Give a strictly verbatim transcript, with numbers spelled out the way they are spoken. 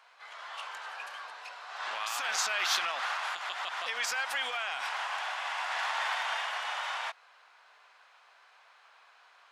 Wow. Sensational. It was everywhere.